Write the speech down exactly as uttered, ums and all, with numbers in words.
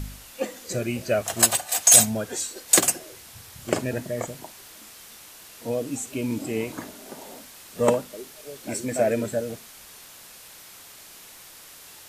छरी, चाकू, चम्मच इसमें रखा है सर। और इसके नीचे एक ड्रॉवर, इसमें सारे मसाले